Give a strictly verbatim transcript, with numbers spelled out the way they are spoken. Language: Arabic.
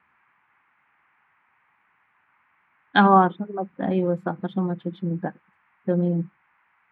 آه، عشان ما ت أيوه صح، عشان ما تشيلش من تحت، تمام.